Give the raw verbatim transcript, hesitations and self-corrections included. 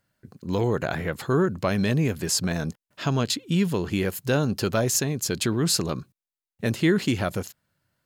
Lord, I have heard by many of this man how much evil he hath done to thy saints at Jerusalem. And here he hath